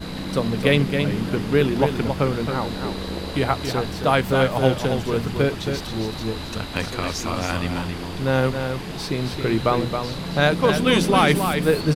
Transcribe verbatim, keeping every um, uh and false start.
on the game game you could really lock an opponent out. You had to divert a whole turn's worth of purchase towards it. Don't play cards like that anymore. No, it seems pretty balanced. Uh, of course, lose life.